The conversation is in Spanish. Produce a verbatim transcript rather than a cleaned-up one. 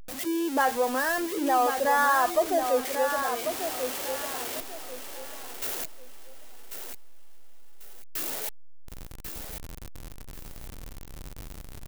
Batwoman y la otra Poker Face, creo que también.